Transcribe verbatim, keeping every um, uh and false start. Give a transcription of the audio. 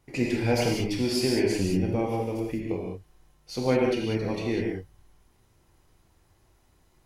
likely to hassle me too seriously in above all other people. So why don't you wait out here?